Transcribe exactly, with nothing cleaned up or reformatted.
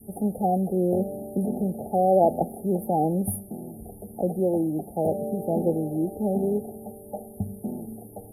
You can come to, you can call up a few friends. Ideally, you call up a few friends every week, maybe.